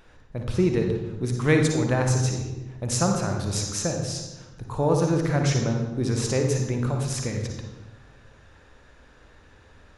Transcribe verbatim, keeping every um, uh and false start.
and pleaded with great audacity, and sometimes with success, the cause of his countrymen whose estates had been confiscated.